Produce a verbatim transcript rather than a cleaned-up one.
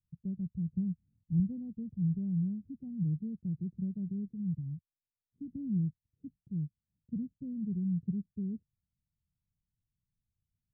것 같아서 안전하고 견고하며 휘장 내부에까지 들어가게 해줍니다. 십육, 십구. 그리스도인들은 그리스도의